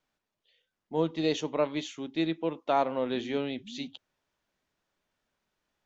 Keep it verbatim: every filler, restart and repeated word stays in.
Molti dei sopravvissuti riportarono lesioni psichiche.